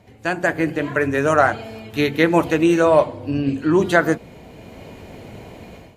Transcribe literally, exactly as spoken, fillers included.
Tanta gente emprendedora que, que hemos tenido mmm, luchas de